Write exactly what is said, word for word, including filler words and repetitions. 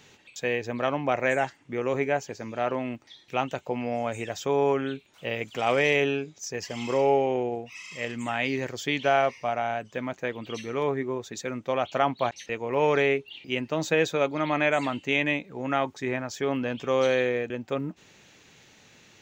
Se sembraron barreras biológicas, se sembraron plantas como el girasol, el clavel, se sembró el maíz de rosita para el tema este de control biológico, se hicieron todas las trampas de colores y entonces eso de alguna manera mantiene una oxigenación dentro del entorno.